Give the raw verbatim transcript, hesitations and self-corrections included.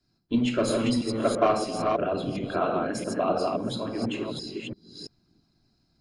Indicações que ultrapassem o prazo indicado nesta base não são admitidas.